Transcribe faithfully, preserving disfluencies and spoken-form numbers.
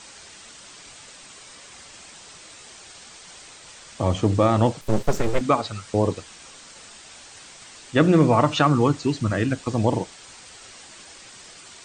اه شوف بقى نقطة متسع هناك بقى عشان الحوار ده. يا ابني ما بعرفش اعمل وايت صوص، ما انا قايل لك كذا مرة.